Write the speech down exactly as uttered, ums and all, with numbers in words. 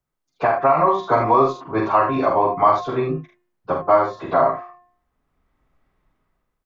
Capranos conversed with Hardy about mastering the bass guitar.